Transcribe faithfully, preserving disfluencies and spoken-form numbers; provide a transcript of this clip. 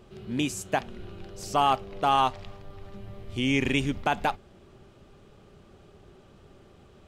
mistä saattaa hiiri hypätä.